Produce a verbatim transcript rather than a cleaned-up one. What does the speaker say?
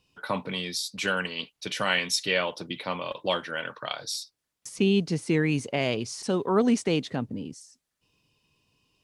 company's journey to try and scale to become a larger enterprise? Seed to Series A. So early stage companies.